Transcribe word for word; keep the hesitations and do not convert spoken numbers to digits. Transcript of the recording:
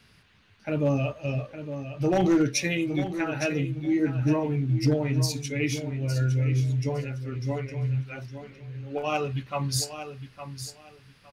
kind of a, a kind of a the longer the chain, you kind of had a weird growing join situation where there's join after join after join. In a while, it becomes while it becomes.